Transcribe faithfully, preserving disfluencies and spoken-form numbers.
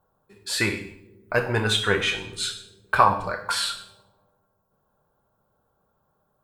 C. Administrations. Complex.